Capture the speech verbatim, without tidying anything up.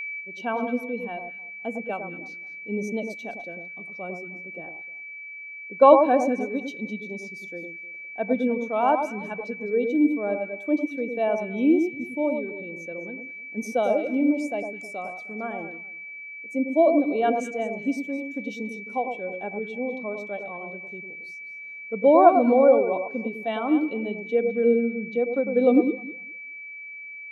the challenges we have as a government in this next chapter of closing the gap. The Gold Coast has a rich Indigenous history. Aboriginal tribes inhabited the region for over twenty-three thousand years before European settlement, and so numerous sacred sites remain. It's important that we understand the history, traditions and culture of Aboriginal and Torres Strait Islander peoples. The Bora Memorial Rock can be found in the Jebribilum